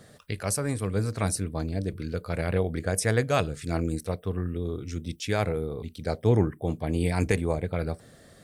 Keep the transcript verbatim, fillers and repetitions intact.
E Casa de Insolvență Transilvania, de pildă, care are obligația legală, fiind administratorul judiciar, lichidatorul companiei anterioare care a dat